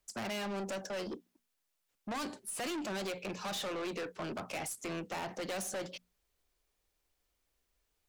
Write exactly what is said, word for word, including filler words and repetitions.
ezt már elmondtad, hogy mond, szerintem egyébként hasonló időpontba kezdtünk, tehát hogy az, hogy